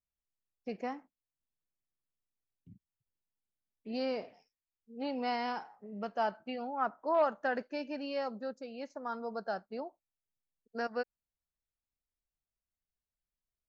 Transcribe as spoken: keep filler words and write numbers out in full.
ठीक है। ये नहीं, मैं बताती हूँ आपको, और तड़के के लिए अब जो चाहिए सामान वो बताती हूँ। मतलब